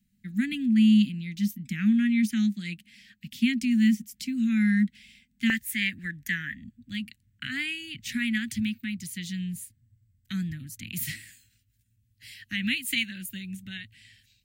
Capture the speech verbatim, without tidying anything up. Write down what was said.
you're running late and you're just down on yourself, like, I can't do this, it's too hard, that's it, we're done. Like, I try not to make my decisions on those days. I might say those things, but